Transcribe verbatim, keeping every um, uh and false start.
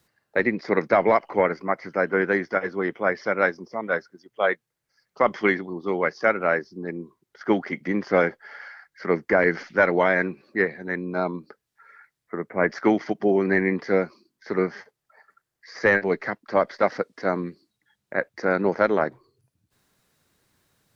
they didn't sort of double up quite as much as they do these days, where you play Saturdays and Sundays, because you played club footy was always Saturdays, and then school kicked in, so sort of gave that away, and yeah, and then um, sort of played school football, and then into sort of Sandboy Cup type stuff at um, at uh, North Adelaide.